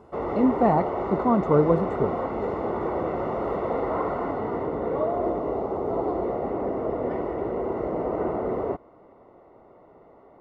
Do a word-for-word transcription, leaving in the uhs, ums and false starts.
In fact, the contrary was the truth.